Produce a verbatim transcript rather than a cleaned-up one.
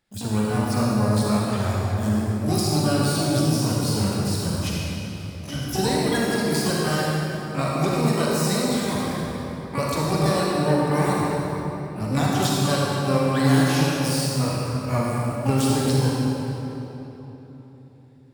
So we're outside of our stop and listen to that Susan's like self-inspection. Today we're going to take a step back, uh, looking at that same topic, but to look at it more broadly. Uh, not just at the reactions uh, of those things that